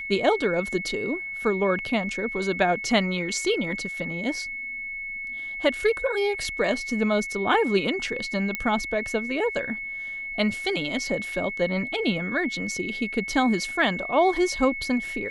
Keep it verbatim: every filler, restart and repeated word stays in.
The elder of the two, for Lord Cantrip was about ten years senior to Phineas, had frequently expressed the most lively interest in the prospects of the other, and Phineas had felt that in any emergency he could tell his friend all his hopes and fears.